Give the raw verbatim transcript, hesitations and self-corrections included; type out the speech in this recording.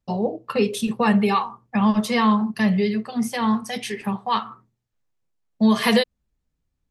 头可以替换掉，然后这样感觉就更像在纸上画。我还在